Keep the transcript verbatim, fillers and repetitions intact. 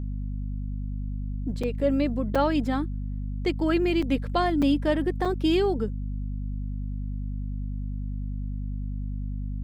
जेकर में बुड्ढा होई जांऽ ते कोई मेरी दिक्ख भाल नेईं करग तां केह् होग?